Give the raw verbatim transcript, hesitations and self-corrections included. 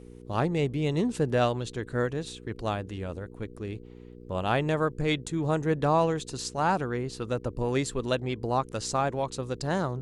"I may be an infidel, Mister Curtis," replied the other quickly, "but I never paid two hundred dollars to Slattery so that the police would let me block the sidewalks of the town."